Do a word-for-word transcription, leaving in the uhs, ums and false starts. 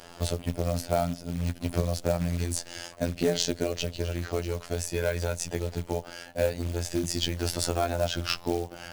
osób niepełnosprawnych, więc ten pierwszy kroczek, jeżeli chodzi o kwestię realizacji tego typu inwestycji, czyli dostosowania naszych szkół